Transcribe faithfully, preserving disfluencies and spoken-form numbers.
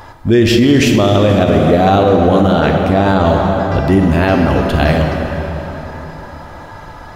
This year Smiley had a yaller, one-eyed cow that didn't have no tail.